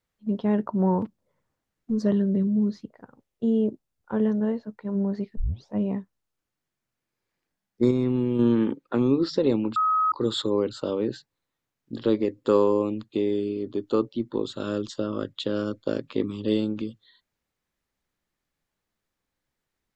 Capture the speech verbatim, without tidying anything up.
Tiene que haber como un salón de música. Y hablando de eso, ¿qué música te gustaría? Em, a mí me gustaría mucho crossover, ¿sabes? Reggaetón, que de todo tipo, salsa, bachata, que merengue.